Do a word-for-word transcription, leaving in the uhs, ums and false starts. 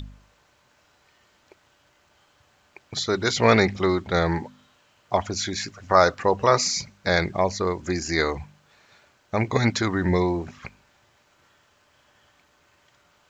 So this one includes um, Office three sixty-five Pro Plus and also Visio. I'm going to remove